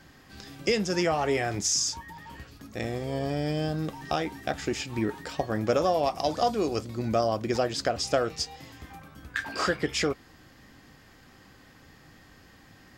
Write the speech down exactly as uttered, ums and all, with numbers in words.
into the audience. And I actually should be recovering, but although I'll, I'll do it with Goombella because I just gotta start Cricketure.